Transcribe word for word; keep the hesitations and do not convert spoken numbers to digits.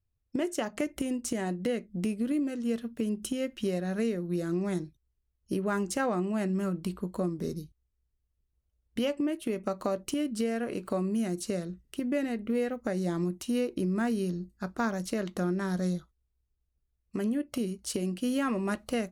Me cakke tin ceng adek digri me liet piny tye pyera aryo wi ang'wen i wang cawa ang'wen me odiko kom bedi. Byek me cwe pa kot tye jero i kom mia acel ki bene dwiro pa yamo tye i mayil apar acel tono aryo. Manyuti ceng ki yamo matek